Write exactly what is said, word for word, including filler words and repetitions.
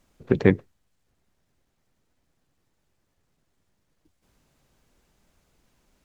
थे।